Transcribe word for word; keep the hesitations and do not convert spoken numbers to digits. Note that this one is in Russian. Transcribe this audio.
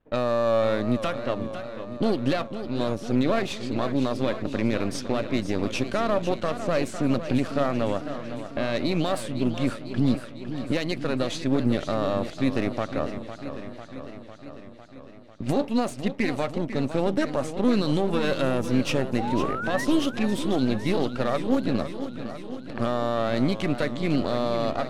э, не так там... Ну, для э, сомневающихся могу назвать, например, энциклопедия ВЧК, работа отца и сына Плеханова, э, и массу других книг. Я некоторые даже сегодня э, в Твиттере показывал. Вот у нас теперь вокруг эн ка вэ дэ построена новая э, замечательная теория. Послужит ли условно дело Карагодина э, неким таким э,